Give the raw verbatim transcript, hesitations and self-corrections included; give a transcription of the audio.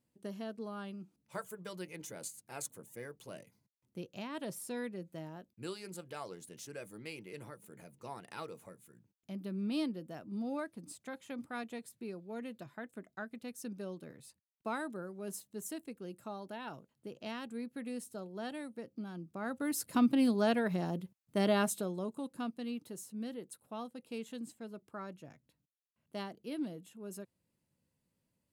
the headline, Hartford Building Interests Ask for Fair Play. The ad asserted that millions of dollars that should have remained in Hartford have gone out of Hartford, and demanded that more construction projects be awarded to Hartford architects and builders. Barber was specifically called out. The ad reproduced a letter written on Barber's company letterhead that asked a local company to submit its qualifications for the project. That image was a